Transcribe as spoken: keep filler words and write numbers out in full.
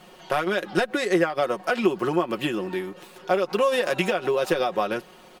ဒါပေမဲ့လက်တွေ့အရာကတော့အဲ့လိုဘယ်လိုမှမပြည့်စုံသေးဘူးအဲ့တော့သူတို့ရဲ့အဓိကလိုအပ်ချက်ကဘာလဲ